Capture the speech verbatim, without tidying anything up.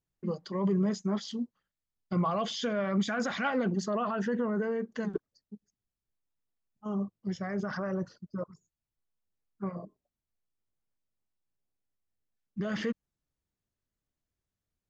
يبقى تراب الماس نفسه. أنا معرفش، مش عايز أحرق لك بصراحة على فكرة، ما دام أنت آه مش عايز أحرق لك الفكرة بس. آه ده فيلم